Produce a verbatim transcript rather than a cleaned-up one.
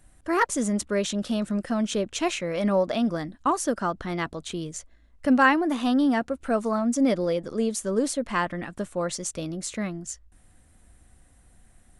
Perhaps his inspiration came from cone-shaped Cheshire in Old England, also called pineapple cheese, combined with the hanging up of provolones in Italy that leaves the looser pattern of the four sustaining strings.